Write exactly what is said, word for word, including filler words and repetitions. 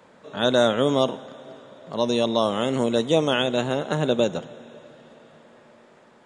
على عمر رضي الله عنه لجمع لها أهل بدر،